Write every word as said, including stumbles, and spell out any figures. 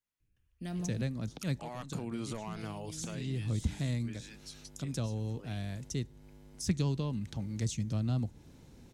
即係咧，我因為講咗去聽嘅，咁就誒即係識咗好多唔同嘅傳道人啦。